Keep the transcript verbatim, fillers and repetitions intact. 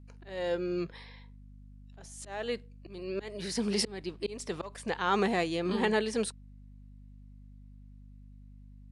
Øhm, og særligt min mand, jo, som ligesom er de eneste voksne arme herhjemme, mm. han har ligesom